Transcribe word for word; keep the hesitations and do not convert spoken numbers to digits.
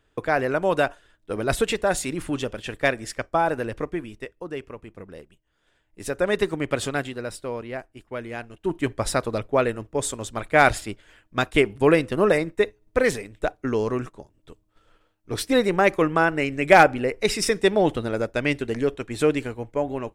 locali alla moda, dove la società si rifugia per cercare di scappare dalle proprie vite o dai propri problemi. Esattamente come i personaggi della storia, i quali hanno tutti un passato dal quale non possono smarcarsi, ma che, volente o nolente, presenta loro il conto. Lo stile di Michael Mann è innegabile e si sente molto nell'adattamento degli otto episodi che compongono